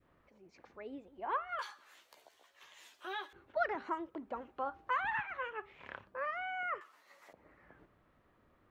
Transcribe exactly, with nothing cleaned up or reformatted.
Because he's crazy. Ah! ah! What a humpa dumper. Ah! Ah!